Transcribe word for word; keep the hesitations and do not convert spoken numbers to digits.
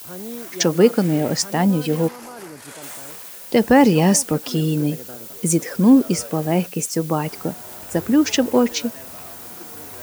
що виконує останню його. Тепер я спокійний, зітхнув із полегкістю батько, заплющив очі